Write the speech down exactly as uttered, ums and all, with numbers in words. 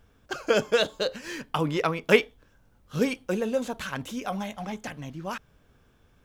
เอางี้เอางี้เฮ้ยเฮ้ยเอ้ยแล้วเรื่องสถานที่เอาไงเอาไงจัดไหนดีวะ